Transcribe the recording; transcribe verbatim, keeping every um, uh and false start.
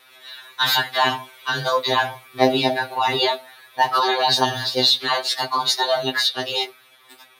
Afectar el nou pla de via pecuària d'acord amb les dades i els plans que consten en l'expedient.